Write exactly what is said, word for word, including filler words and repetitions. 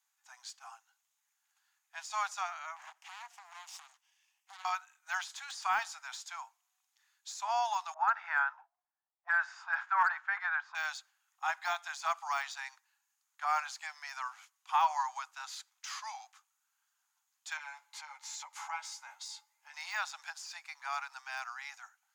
things done. And so it's a, a powerful lesson. You know, there's two sides of this too. Saul, on the one hand, is the authority figure that says, I've got this uprising. God has given me the power with this troop to, to suppress this. And he hasn't been seeking God in the matter either.